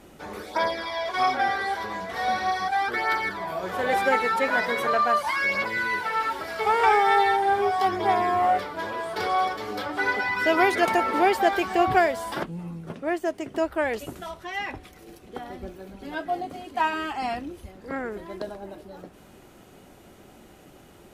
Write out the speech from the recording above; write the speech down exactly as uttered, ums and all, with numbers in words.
So let's go to check natin sa labas. So where's the where's the TikTokers? Where's the TikTokers? TikToker. Tingnan po ni Tita M. Mm. Ganda ng anak niya.